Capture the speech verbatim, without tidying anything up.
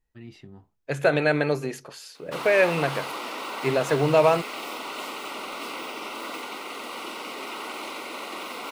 Buenísimo. Es también a menos discos. Eh, Fue una acá. Y la segunda banda